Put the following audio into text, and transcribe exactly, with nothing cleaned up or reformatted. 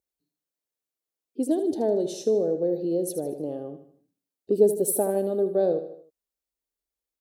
He's not entirely sure where he is right now, because the sign on the road